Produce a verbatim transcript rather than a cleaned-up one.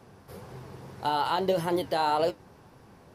uh, under one hundred dollars